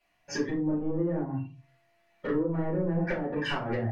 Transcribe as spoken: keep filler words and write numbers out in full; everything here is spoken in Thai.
สือพิมพ์วันนี้หรือยังรู้ไหมเรื่องนั้นกลายเป็นข่าวใหญ่